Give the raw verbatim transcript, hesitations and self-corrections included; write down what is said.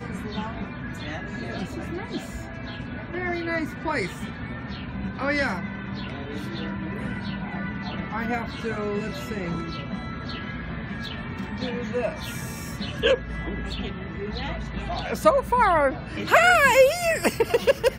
Yeah, this is nice. Very nice place. Oh yeah. I have to, let's see, do this. Uh, so far, hi!